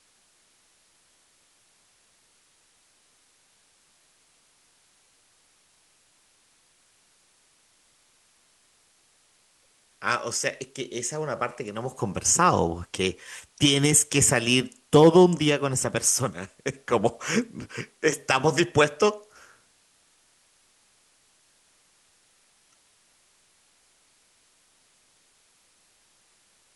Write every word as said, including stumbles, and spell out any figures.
Ah, o sea, es que esa es una parte que no hemos conversado, pues, que tienes que salir todo un día con esa persona. Es como, ¿estamos dispuestos?